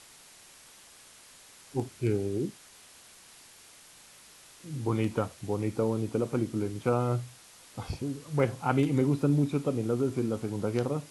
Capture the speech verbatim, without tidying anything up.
Ok. Bonita, bonita, bonita la película. Hay mucha... Ay, bueno, a mí me gustan mucho también las de la Segunda Guerra.